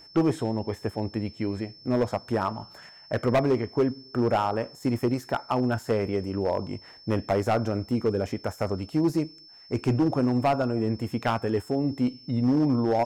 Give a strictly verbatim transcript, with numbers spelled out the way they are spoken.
Dove sono queste fonti di chiusi? Non lo sappiamo. È probabile che quel plurale si riferisca a una serie di luoghi nel paesaggio antico della città-stato di Chiusi e che dunque non vadano identificate le fonti in un luogo